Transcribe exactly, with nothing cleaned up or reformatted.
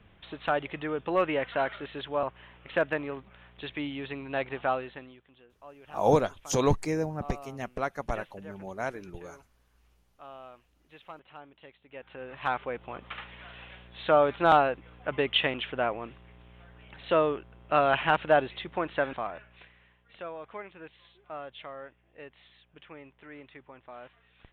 opposite side, you could do it below the x-axis as well, except then you'll just be using the negative values and you can just all you would have. Ahora, solo queda una pequeña um, placa para conmemorar el lugar. Uh, just find the time it takes to get to halfway point. So it's not a big change for that one. So uh, half of that is two point seven five. So according to this uh, chart, it's between three and two point five.